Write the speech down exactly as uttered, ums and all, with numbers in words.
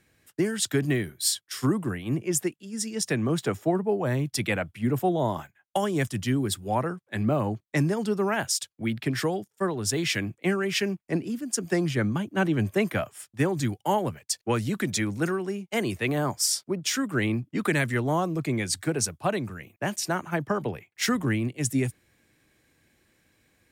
There's good news. TruGreen is the easiest and most affordable way to get a beautiful lawn. All you have to do is water and mow, and they'll do the rest. Weed control, fertilization, aeration, and even some things you might not even think of. They'll do all of it, while you can do literally anything else. With TruGreen, you can have your lawn looking as good as a putting green. That's not hyperbole. TruGreen is the